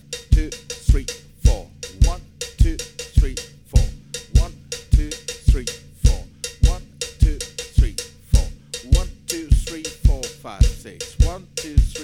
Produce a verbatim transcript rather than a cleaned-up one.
two, three, four. One, two, three, four. One, two, three, four. One, two, three, four. One, two, three, four, five, six. One, two, three.